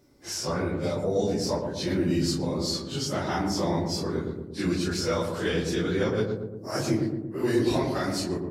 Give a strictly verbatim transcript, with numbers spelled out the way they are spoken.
excited about all these opportunities was just the hands-on sort of do-it-yourself creativity of it. I think in punk bands you were